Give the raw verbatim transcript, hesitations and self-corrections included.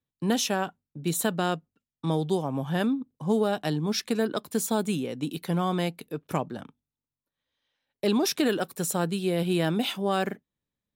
نشأ بسبب موضوع مهم هو المشكلة الاقتصادية the economic problem. المشكلة الاقتصادية هي محور